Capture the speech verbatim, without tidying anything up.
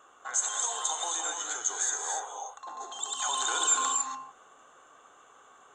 생동 저고리를 익혀주었어요.